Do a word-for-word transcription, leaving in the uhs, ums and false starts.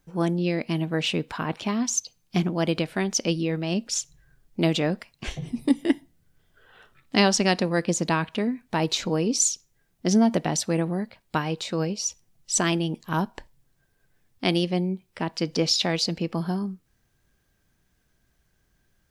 one year anniversary podcast and what a difference a year makes. No joke. I also got to work as a doctor by choice. Isn't that the best way to work? By choice. Signing up. And even got to discharge some people home.